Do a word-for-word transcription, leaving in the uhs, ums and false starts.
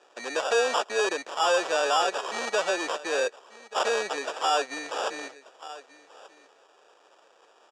and then the whole spirit empowers our lives through the Holy Spirit, changes how you see